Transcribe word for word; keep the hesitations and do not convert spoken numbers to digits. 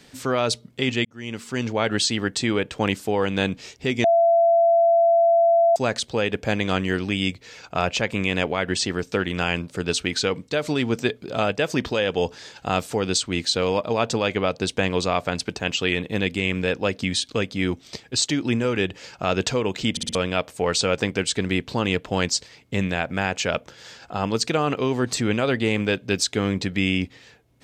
For us, A J Green, a fringe wide receiver too at twenty-four, and then Higgins flex play depending on your league, uh, checking in at wide receiver thirty-nine for this week. So definitely with it, uh, definitely playable uh, for this week. So a lot to like about this Bengals offense potentially in, in a game that, like you like you astutely noted, uh, the total keeps going up for. So I think there's going to be plenty of points in that matchup. Um, let's get on over to another game that that's going to be